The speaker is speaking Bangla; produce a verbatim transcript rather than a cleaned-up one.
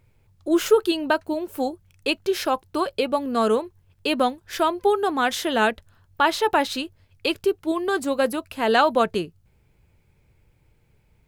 উশু কিংবা কুং ফু একটি শক্ত এবং নরম এবং সম্পূর্ণ মার্শাল আর্ট, পাশাপাশি একটি পূর্ণ যোগাযোগ খেলাও বটে।